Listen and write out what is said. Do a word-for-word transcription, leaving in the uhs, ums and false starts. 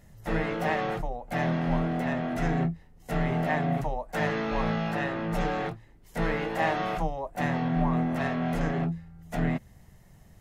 three and four and one and two, three and four and one and two, three and four and one and two, three.